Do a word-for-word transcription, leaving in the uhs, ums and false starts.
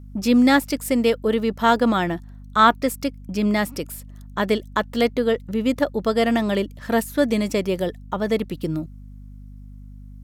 ജിംനാസ്റ്റിക്സിന്റെ ഒരു വിഭാഗമാണ് artistic gymnastics, അതിൽ അത്ലറ്റുകൾ വിവിധ ഉപകരണങ്ങളിൽ ഹ്രസ്വ ദിനചര്യകൾ അവതരിപ്പിക്കുന്നു.